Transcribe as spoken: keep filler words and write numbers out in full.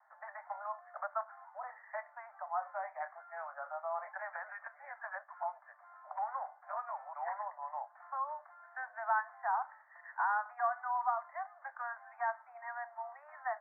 तो फिर भी हम लोग मतलब पूरे सेट पे एक कमाल का एक एटमॉस्फेयर हो जाता था और इतने वेल रिटन थे, इतने वेल परफॉर्म थे दोनों दोनों दोनों दोनों So this is Vivansha. Uh, we all know about him because we have seen him in movies and